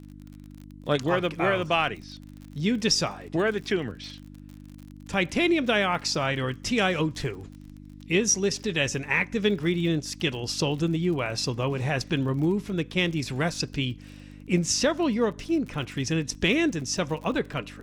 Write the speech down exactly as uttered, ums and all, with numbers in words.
Like, where are the, where are the bodies? You decide. Where are the tumors? Titanium dioxide, or T i O two, is listed as an active ingredient in Skittles sold in the U S, although it has been removed from the candy's recipe in several European countries, and it's banned in several other countries.